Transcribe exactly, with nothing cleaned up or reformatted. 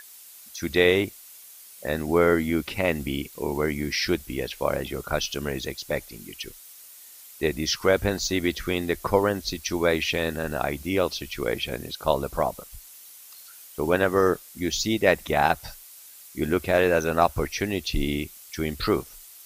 today and where you can be or where you should be as far as your customer is expecting you to. The discrepancy between the current situation and the ideal situation is called a problem. So whenever you see that gap, you look at it as an opportunity to improve.